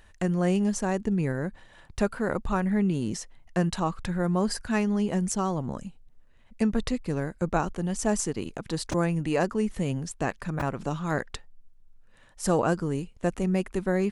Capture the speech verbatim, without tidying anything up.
and laying aside the mirror, took her upon her knees and talked to her most kindly and solemnly, in particular about the necessity of destroying the ugly things that come out of the heart, so ugly that they make the very